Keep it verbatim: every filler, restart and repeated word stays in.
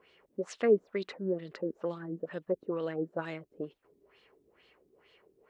His face returned to its lines of habitual anxiety.